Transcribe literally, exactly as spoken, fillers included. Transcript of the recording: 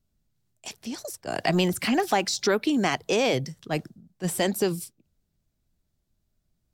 it feels good. I mean, it's kind of like stroking that id, like the sense of